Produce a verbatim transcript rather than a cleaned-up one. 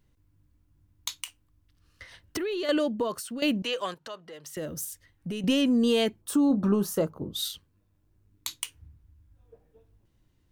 Three yellow box wey dey on top themselves, they dey near two blue circles.